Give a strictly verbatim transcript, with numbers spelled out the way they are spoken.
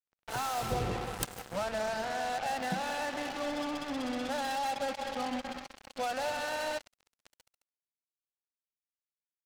ولا أنا عابد ما عبدتم ولا